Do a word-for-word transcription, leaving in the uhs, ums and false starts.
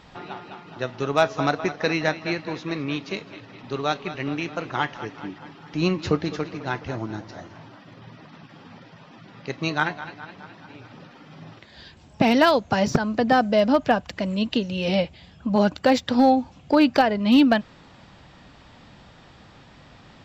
जब दुर्वा समर्पित करी जाती है तो उसमें नीचे दुर्वा की डंडी पर गांठ रहती है, तीन छोटी छोटी गांठें होना चाहिए। कितनी गांठ? पहला उपाय संपदा वैभव प्राप्त करने के लिए है। बहुत कष्ट हो, कोई कार्य नहीं बन